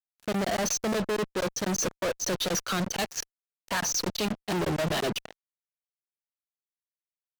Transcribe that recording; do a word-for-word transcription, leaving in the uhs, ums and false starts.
from the estimable built-in support such as context, task switching, and window management.